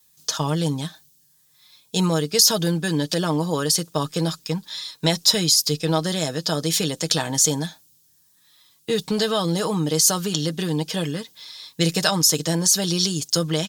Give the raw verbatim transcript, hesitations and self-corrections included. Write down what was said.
Ta linje. I morges hadde hun bundet det lange håret sitt bak i nakken med et tøystykke hun hadde revet av de fillete klærne sine. Uten det vanlige omriss av ville brune krøller, virket ansiktet hennes veldig lite og blekt,